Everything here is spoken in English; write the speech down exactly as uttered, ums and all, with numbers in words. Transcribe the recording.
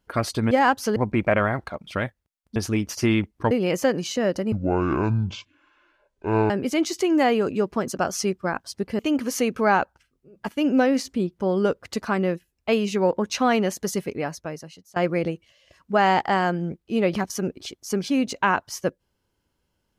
customers yeah, absolutely. Probably better outcomes, right? This leads to... Prob- absolutely, it certainly should. Anyway, and... Uh... Um, it's interesting there, your, your points about super apps, because I think of a super app, I think most people look to kind of Asia or, or China specifically, I suppose I should say, really, where, um, you know, you have some some huge apps that